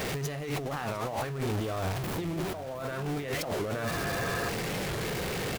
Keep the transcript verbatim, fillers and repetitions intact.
ไม่ใช่ให้กูหาหลอกให้มึงอย่างเดียวอ่ะที่มึงโตแล้วนะมึงเรียนจบแล้วนะ